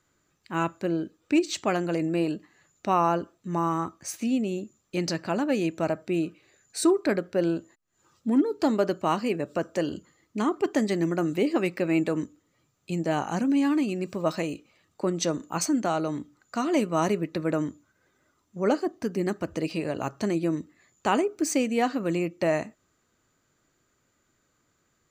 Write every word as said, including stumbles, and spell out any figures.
Apple, beach பழங்களின் மேல் பால், மா, சீனி என்ற கலவையை பரப்பி சூட்டடுப்பில் முன்னூற்றம்பது பாகை வெப்பத்தில் நாற்பத்தஞ்சு நிமிடம் வேக வைக்க வேண்டும். இந்த அருமையான இனிப்பு வகை கொஞ்சம் அசந்தாலும் காலை வாரி விட்டுவிடும். உலகத்து தினப்பத்திரிகைகள் அத்தனையும் தலைப்பு செய்தியாக வெளியிட்ட